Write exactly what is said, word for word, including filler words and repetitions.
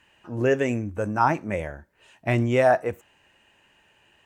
living the nightmare. And yet, if